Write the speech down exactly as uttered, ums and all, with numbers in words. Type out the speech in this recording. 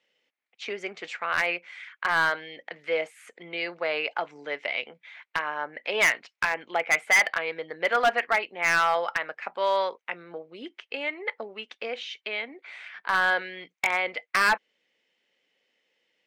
choosing to try um, this new way of living. Um, and um, like I said, I am in the middle of it right now. I'm a couple, I'm a week in, a week-ish in, um, and ab-